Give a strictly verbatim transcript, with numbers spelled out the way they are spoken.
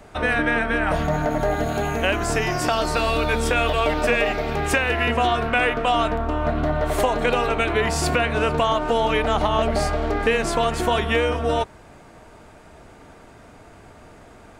Mehr, mehr, mehr. M C Tazo and the Turbo D. Davey man, mate man. Fucking ultimate respect to the bad boy in the house. This one's for you.